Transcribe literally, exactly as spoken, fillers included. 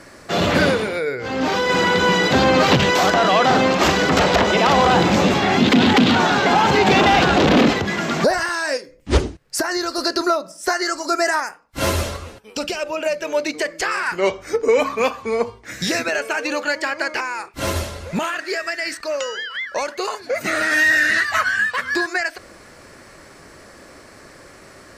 Order order, क्या हो रहा है? शादी रोकोगे तुम लोग? शादी रोकोगे मेरा? तो क्या बोल रहे थे मोदी चचा? ये मेरा शादी रोकना चाहता था, मार दिया मैंने इसको। और तुम तुम मेरा